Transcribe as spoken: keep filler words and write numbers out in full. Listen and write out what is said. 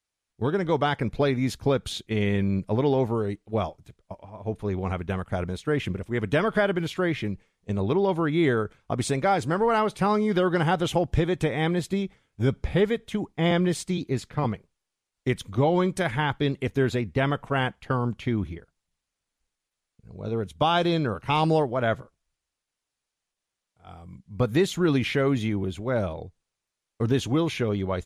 We're going to go back and play these clips in a little over a, well, hopefully we won't have a Democrat administration, but if we have a Democrat administration in a little over a year, I'll be saying, guys, remember when I was telling you they were going to have this whole pivot to amnesty? The pivot to amnesty is coming. It's going to happen if there's a Democrat term two here. Whether it's Biden or Kamala or whatever. Um, but this really shows you as well, or this will show you, I